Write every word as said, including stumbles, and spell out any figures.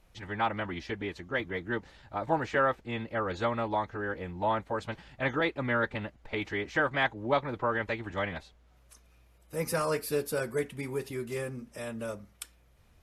If you're not a member, you should be. It's a great, great group. Uh, former sheriff in Arizona, long career in law enforcement, and a great American patriot. Sheriff Mack, welcome to the program. Thank you for joining us. Thanks, Alex. It's uh, great to be with you again. And uh,